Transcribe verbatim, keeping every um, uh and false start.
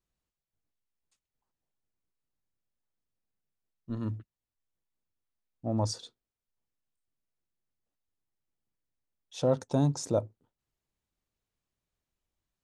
مهم. ومصر. شارك تانكس لا.